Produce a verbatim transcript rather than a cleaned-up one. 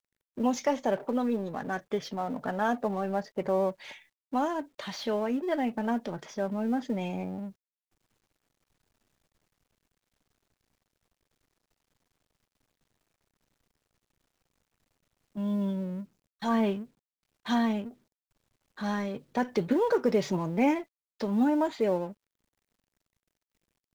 もしかしたら好みにはなってしまうのかなと思いますけど、まあ、多少はいいんじゃないかなと私は思いますね。うん。はい。はい。はい。だって文学ですもんね。と思いますよ。